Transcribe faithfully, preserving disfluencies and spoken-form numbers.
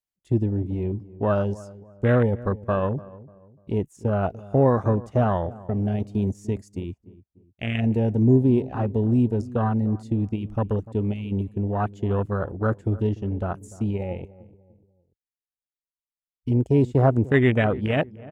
to the review was very apropos. It's uh, Horror Hotel from nineteen sixty. And uh, the movie, I believe, has gone into the public domain. You can watch it over at retrovision dot c a. In case you haven't figured it out yet,